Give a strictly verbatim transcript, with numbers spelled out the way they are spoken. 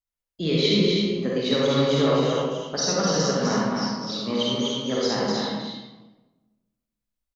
I així, de dijous en dijous, passaven les setmanes, els mesos i els anys.